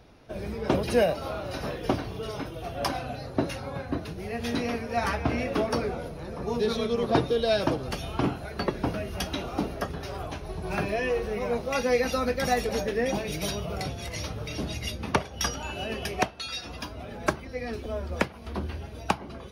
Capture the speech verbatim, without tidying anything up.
বুঝছে দেশি গরু খাইতে হলে আয়া পড়ে কস হয়ে গেছে অনেক কাটাইতে করতে রে